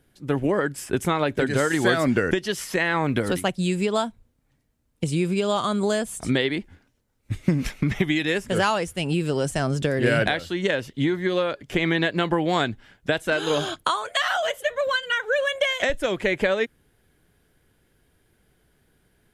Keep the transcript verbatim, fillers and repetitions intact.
They're words. It's not like they're they dirty words. Dirty. They just sound dirty. So it's like uvula? Is uvula on the list? Maybe. Maybe it is. Because I always think uvula sounds dirty. Yeah, actually, yes. Uvula came in at number one. That's that little... Oh, no! It's number one and I ruined it! It's okay, Kelly.